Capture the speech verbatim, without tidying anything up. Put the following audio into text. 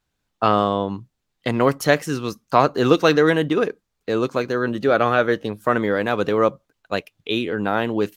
Um, and North Texas was thought it looked like they were going to do it. It looked like they were going to do it. I don't have everything in front of me right now, but they were up like eight or nine with